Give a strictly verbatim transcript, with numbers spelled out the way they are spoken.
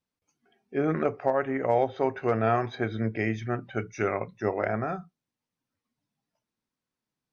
Isn't the party also to announce his engagement to Jo- Joanna?